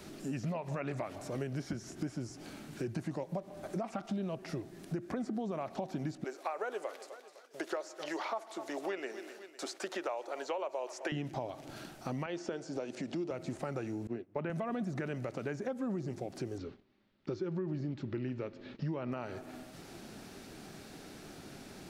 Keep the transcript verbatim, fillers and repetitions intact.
is not relevant. I mean, this is, this is uh, difficult, but that's actually not true. The principles that are taught in this place are relevant because you have to be willing to stick it out, and it's all about staying power. And my sense is that if you do that, you find that you will win. But the environment is getting better. There's every reason for optimism. There's every reason to believe that you and I